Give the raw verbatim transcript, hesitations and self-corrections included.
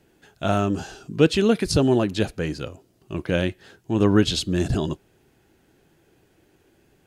Um, but you look at someone like Jeff Bezos, okay, one of the richest men on the